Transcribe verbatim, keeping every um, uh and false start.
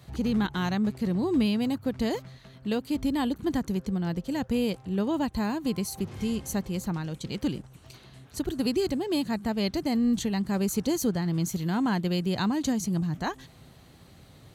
කිරීම ආරම්භ කරමු. මේ වෙනකොට ලෝකයේ තියෙන අලුත්ම තත්ත්වවිත්ති මොනවද කියලා අපේ ලොව වටා විදේශ විත්ති සතිය සමාලෝචනය තුලින්. සුපුරුදු විදිහටම මේ කර්තව්‍යයට දැන් ශ්‍රී ලංකාවේ සිට සූදානම්ෙන් සිටිනවා මාධ්‍යවේදී අමල් ජයසිංහ මහතා.